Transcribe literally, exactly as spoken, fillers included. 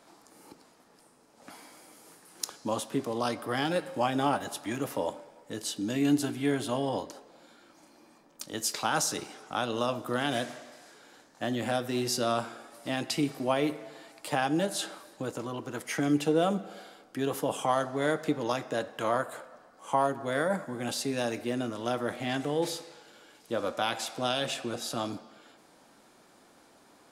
Most people like granite. Why not? It's beautiful. It's millions of years old. It's classy. I love granite. And you have these uh, antique white cabinets with a little bit of trim to them. Beautiful hardware. People like that dark hardware. We're going to see that again in the lever handles. You have a backsplash with some